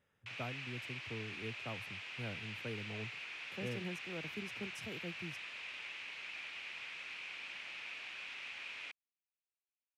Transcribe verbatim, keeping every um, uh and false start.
Dejligt lige at tænke på Erik Clausen her en fredag morgen. Christian, øh, han skriver, at der findes kun tre rigtige